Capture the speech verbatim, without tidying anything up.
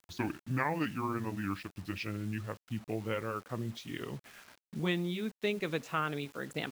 So now that you're in a leadership position and you have people that are coming to you, when you think of autonomy, for example,